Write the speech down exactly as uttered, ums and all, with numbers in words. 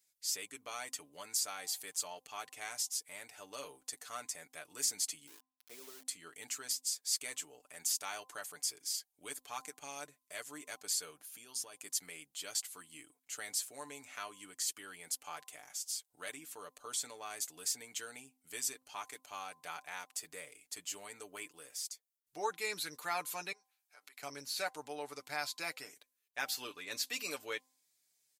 Say goodbye to one-size-fits-all podcasts and hello to content that listens to you, tailored to your interests, schedule, and style preferences. With Pocket Pod, every episode feels like it's made just for you, transforming how you experience podcasts. Ready for a personalized listening journey? Visit pocket pod dot app today to join the waitlist. Board games and crowdfunding have become inseparable over the past decade. Absolutely. And speaking of which,